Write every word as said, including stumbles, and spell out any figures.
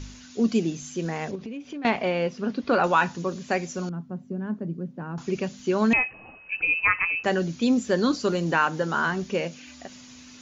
Utilissime, utilissime e soprattutto la whiteboard, sai che sono un'appassionata di questa applicazione all'interno di Teams, non solo in D A D ma anche